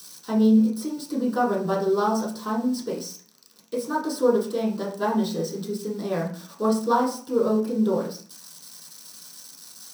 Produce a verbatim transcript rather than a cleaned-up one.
I mean, it seems to be governed by the laws of time and space. It's not the sort of thing that vanishes into thin air or slides through oaken doors.